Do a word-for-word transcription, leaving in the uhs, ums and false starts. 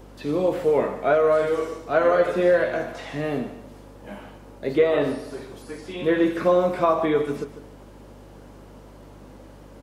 two oh four. I arrived, I arrived here at ten. Yeah. Again, nearly clone copy of the